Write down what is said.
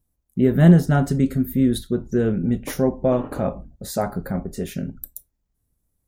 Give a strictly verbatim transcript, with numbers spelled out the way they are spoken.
The event is not to be confused with the Mitropa Cup, a soccer competition.